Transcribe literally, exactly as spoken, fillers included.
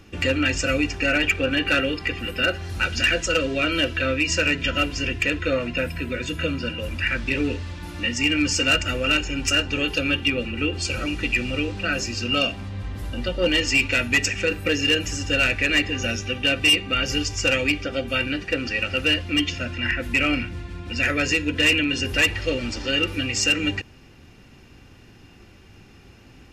كم نايسراويت جراج كونه كالوت كفلتات أبزحت صار وان بكابي سر الجغاب زركب كوابيتات كجعزو كم زلهم تحبيرو نزين المسلات أولات انتصدروا تمدي وملو سرهم كجمرو تعزيز الله انتقون زي كابيت حفل بريزيدنت زتلاك نايت ازاز دبدابي بازلس سراويت تقبالنت كم زي رغبة من جثاتنا حبيرون مزحبازي قداين مزتاي كخون زغل من يسر مك